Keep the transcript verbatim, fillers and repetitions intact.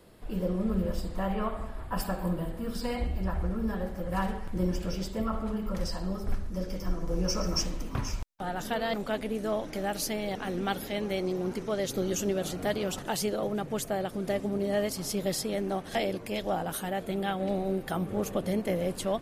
y del mundo universitario hasta convertirse en la columna vertebral de nuestro sistema público de salud del que tan orgullosos nos sentimos. Guadalajara nunca ha querido quedarse al margen de ningún tipo de estudios universitarios. Ha sido una apuesta de la Junta de Comunidades y sigue siendo el que Guadalajara tenga un campus potente. De hecho,